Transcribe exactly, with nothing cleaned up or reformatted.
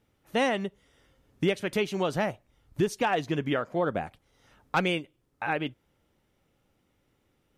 Then the expectation was, hey, this guy is going to be our quarterback. I mean, I mean,